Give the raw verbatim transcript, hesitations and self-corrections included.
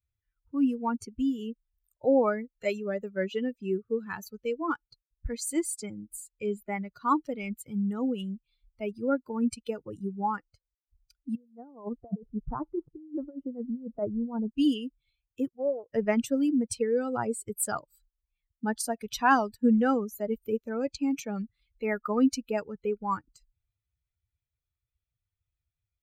who you want to be, or that you are the version of you who has what they want. Persistence is then a confidence in knowing that you are going to get what you want. You know that if you practice being the version of you that you want to be, it will eventually materialize itself. Much like a child who knows that if they throw a tantrum, they are going to get what they want.